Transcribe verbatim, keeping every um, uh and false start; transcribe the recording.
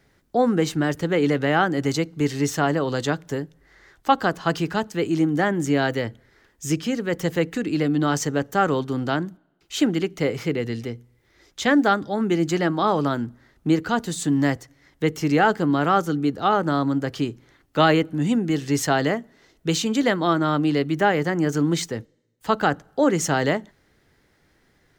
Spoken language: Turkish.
on beş mertebe ile beyan edecek bir risale olacaktı. Fakat hakikat ve ilimden ziyade zikir ve tefekkür ile münasebettar olduğundan şimdilik tehir edildi. Çendan on birinci lem'a olan Mirkat-ü Sünnet ve Tiryâk-ı Marazıl Bid'a namındaki gayet mühim bir risale, beşinci lem'a namıyla bidayeten yazılmıştı. Fakat o risale